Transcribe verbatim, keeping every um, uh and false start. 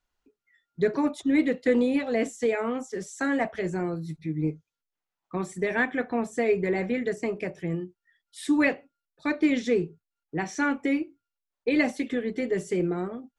de continuer de tenir les séances sans la présence du public, considérant que le Conseil de la Ville de Sainte-Catherine souhaite protéger la santé et la sécurité de ses membres